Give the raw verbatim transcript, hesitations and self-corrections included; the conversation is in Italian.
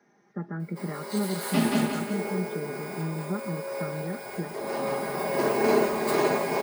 È stata anche creata una versione cantata in francese, Viva Alexandria Flash.